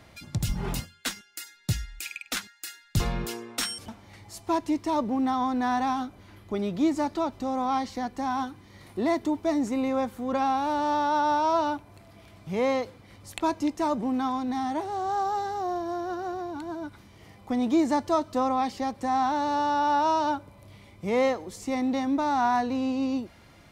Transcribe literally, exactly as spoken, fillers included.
Spati tabu naonara, kwenye giza totoro ashata, letu penzi liwe furaha. Hey, spati tabu naonara, kwenye giza totoro ashata. Hey, usiende mbali.